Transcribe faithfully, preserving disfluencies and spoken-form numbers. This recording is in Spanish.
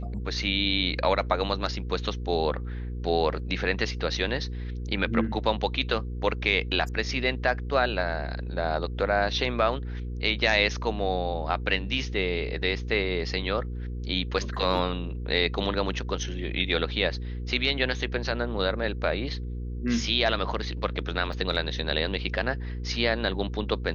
pues sí, ahora pagamos más impuestos por, por diferentes situaciones y me preocupa un poquito porque la presidenta actual, la, la doctora Sheinbaum, ella es como aprendiz de, de este señor y pues con eh, comulga mucho con sus ideologías. Si bien yo no estoy pensando en mudarme del país, mm. sí, a lo mejor, porque pues nada más tengo la nacionalidad mexicana, sí en algún punto